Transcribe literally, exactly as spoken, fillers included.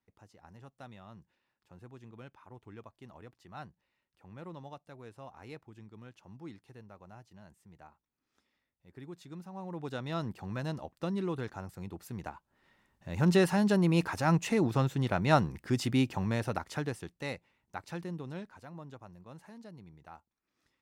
가입하지 않으셨다면 전세보증금을 바로 돌려받긴 어렵지만 경매로 넘어갔다고 해서 아예 보증금을 전부 잃게 된다거나 하지는 않습니다. 그리고 지금 상황으로 보자면 경매는 없던 일로 될 가능성이 높습니다. 현재 사연자님이 가장 최우선순위라면 그 집이 경매에서 낙찰됐을 때 낙찰된 돈을 가장 먼저 받는 건 사연자님입니다.